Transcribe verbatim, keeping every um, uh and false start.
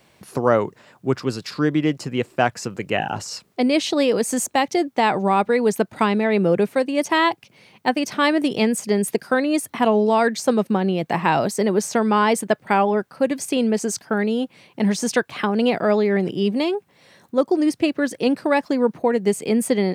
throat, which was attributed to the effects of the gas. Initially, it was suspected that robbery was the primary motive for the attack. At the time of the incidents, the Kearneys had a large sum of money at the house, and it was surmised that the prowler could have seen Missus Kearney and her sister counting it earlier in the evening. Local newspapers incorrectly reported this incident